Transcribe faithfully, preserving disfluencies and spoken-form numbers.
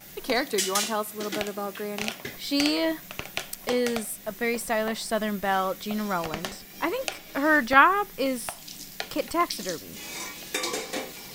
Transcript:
The character, do you want to tell us a little bit about Granny? She is a very stylish Southern belle, Gena Rowland. I think her job is kit taxidermy.